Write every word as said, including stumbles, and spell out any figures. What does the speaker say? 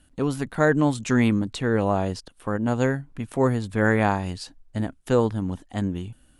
It was the Cardinal's dream materialized for another before his very eyes, and it filled him with envy.